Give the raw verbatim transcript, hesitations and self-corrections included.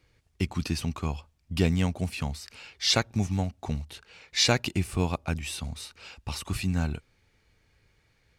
Écoutez son corps, gagnez en confiance. Chaque mouvement compte, chaque effort a du sens. Parce qu'au final,